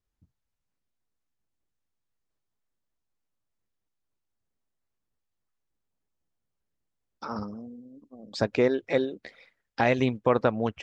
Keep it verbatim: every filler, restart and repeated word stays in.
Ah, o sea que él, él, a él le importa mucho